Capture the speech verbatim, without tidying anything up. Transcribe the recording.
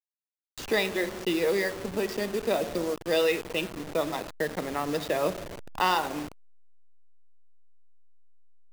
stranger to you. You're a complete stranger to us, so we're really, thank you so much for coming on the show. Um,